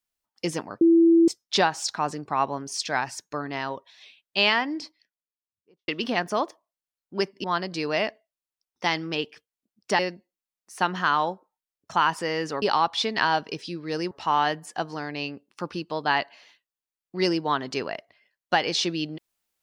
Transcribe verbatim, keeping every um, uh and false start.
isn't working. It's just causing problems, stress, burnout, and it should be canceled. If you want to do it, then make somehow classes or the option of if you really pods of learning for people that really want to do it. But it should be